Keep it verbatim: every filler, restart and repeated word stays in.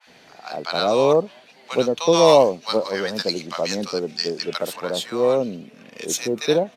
al parador. Bueno, todo, obviamente el equipamiento de, de, de perforación, etcétera.